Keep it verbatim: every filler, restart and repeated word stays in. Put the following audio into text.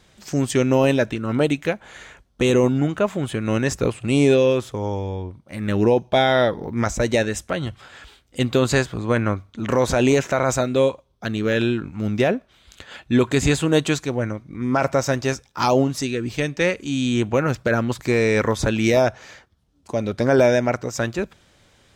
funcionó en Latinoamérica, pero nunca funcionó en Estados Unidos o en Europa, más allá de España. Entonces, pues bueno, Rosalía está arrasando a nivel mundial. Lo que sí es un hecho es que, bueno, Marta Sánchez aún sigue vigente y, bueno, esperamos que Rosalía, cuando tenga la edad de Marta Sánchez,